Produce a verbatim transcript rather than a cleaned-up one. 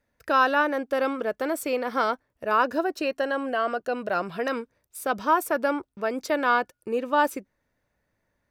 तत्कालानन्तरं रतनसेनः राघवचेतनं नामकं ब्राह्मणं सभासदं वञ्चनात् निर्वासितवान्।